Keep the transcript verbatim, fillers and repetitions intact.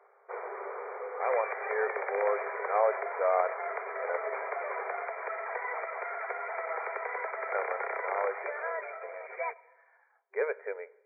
I want the fear of the Lord and the knowledge of God. Knowledge. Give it to me.